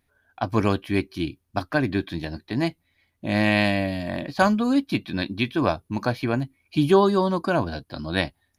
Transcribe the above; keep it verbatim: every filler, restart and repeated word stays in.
アプローチウェッジばっかりで打つんじゃなくてね、えー、サンドウェッジっていうのは実は昔はね、非常用のクラブだったので、